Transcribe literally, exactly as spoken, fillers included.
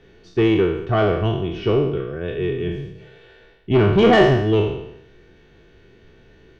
state of Tyler Huntley's shoulder. If, you know, he hasn't looked